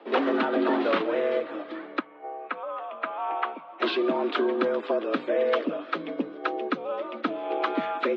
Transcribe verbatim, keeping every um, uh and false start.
Different island on the wake up. And she know I'm too real for the fake love.